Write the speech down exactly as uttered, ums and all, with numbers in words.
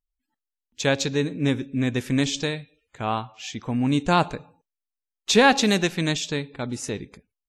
Ceea ce de, ne, ne definește ca și comunitate. Ceea ce ne definește ca biserică.